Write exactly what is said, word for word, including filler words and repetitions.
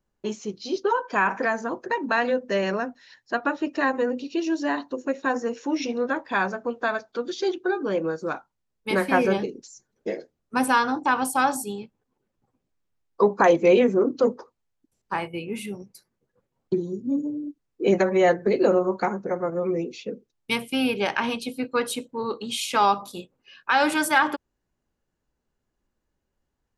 e se deslocar, atrasar o trabalho dela, só para ficar vendo o que que José Arthur foi fazer fugindo da casa quando estava tudo cheio de problemas lá, Minha na casa filha, deles. É. mas ela não estava sozinha. O pai veio junto? O pai veio junto. Ih, ainda vieram brigando no carro, provavelmente. Minha filha, a gente ficou, tipo, em choque. Aí o José Arthur